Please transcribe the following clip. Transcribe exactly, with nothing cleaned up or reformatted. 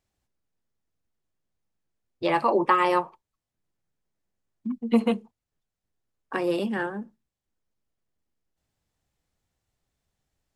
Vậy là có ù tai không? À vậy hả?